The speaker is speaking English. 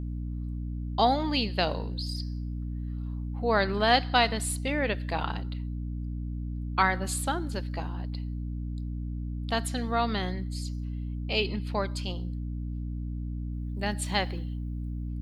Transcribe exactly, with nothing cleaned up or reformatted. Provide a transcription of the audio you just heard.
Only those who are led by the Spirit of God are the sons of God. That's in Romans eight and fourteen. That's heavy.